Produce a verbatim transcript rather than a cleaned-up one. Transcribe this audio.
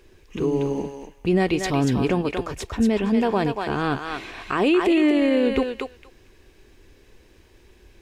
또 미나리 전 이런 것도 같이 판매를 한다고 하니까 아이들도